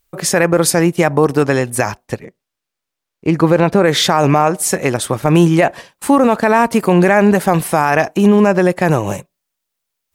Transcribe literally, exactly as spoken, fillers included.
che sarebbero saliti a bordo delle zattere. Il governatore Charles Maltz e la sua famiglia furono calati con grande fanfara in una delle canoe.